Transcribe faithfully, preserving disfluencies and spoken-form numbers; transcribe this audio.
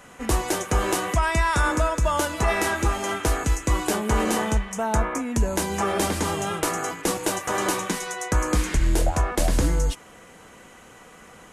Fire and go burn them. Down in a Babylon.